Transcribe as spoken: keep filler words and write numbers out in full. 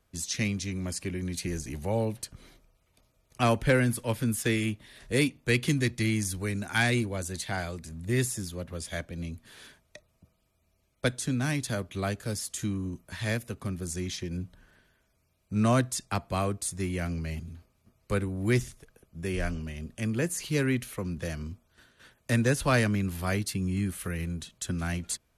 is changing, masculinity has evolved. Our parents often say, hey, back in the days when I was a child, this is what was happening. But tonight I would like us to have the conversation not about the young men, but with the young men. And let's hear it from them. And that's why I'm inviting you, friend, tonight